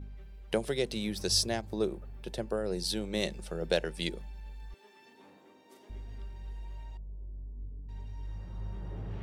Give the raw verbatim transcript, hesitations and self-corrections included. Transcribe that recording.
Don't forget to use the snap loop to temporarily zoom in for a better view.